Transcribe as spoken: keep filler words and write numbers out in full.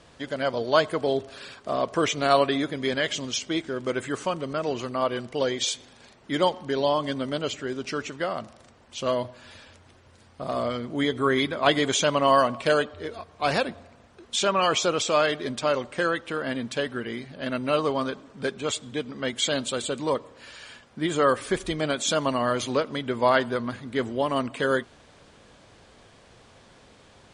You can have a likable uh, personality. You can be an excellent speaker, but if your fundamentals are not in place, you don't belong in the ministry of the Church of God. So uh, we agreed. I gave a seminar on character. I had a seminar set aside entitled Character and Integrity, and another one that, that just didn't make sense. I said, look, these are fifty-minute seminars. Let me divide them, give one on character